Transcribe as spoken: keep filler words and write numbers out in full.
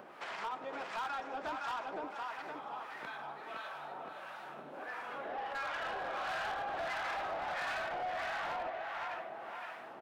मामले में सारा कदम कदम